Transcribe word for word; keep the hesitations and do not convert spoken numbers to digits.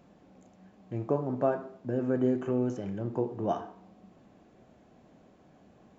Lengkong Empat Belvedere Close and Lengkok Dua